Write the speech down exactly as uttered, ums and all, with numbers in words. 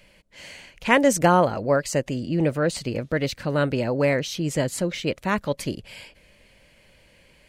Candice Gala works at the University of British Columbia, where she's associate faculty.